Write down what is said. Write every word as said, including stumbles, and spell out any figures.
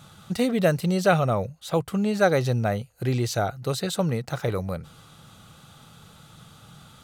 दान्थे-बिदान्थेनि जाहोनाव सावथुननि जागायजेन्नाय रिलिजआ दसे समनि थाखायल'मोन।